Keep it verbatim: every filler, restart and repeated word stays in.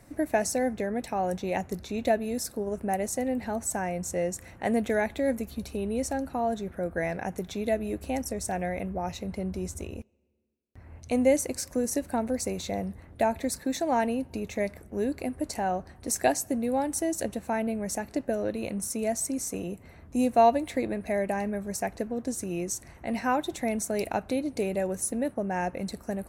Professor of Dermatology at the G W School of Medicine and Health Sciences and the Director of the Cutaneous Oncology Program at the G W Cancer Center in Washington, D C In this exclusive conversation, Doctors Khushalani, Dietrich, Luke, and Patel discuss the nuances of defining resectability in C S C C, the evolving treatment paradigm of resectable disease, and how to translate updated data with cemiplimab into clinical